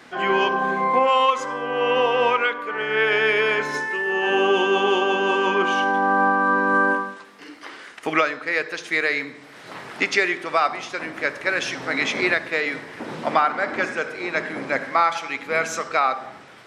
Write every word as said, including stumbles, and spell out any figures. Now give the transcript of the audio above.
Foglaljunk helyet, testvéreim, dicsérjük tovább Istenünket, keressük meg és énekeljük a már megkezdett énekünknek második verszakát.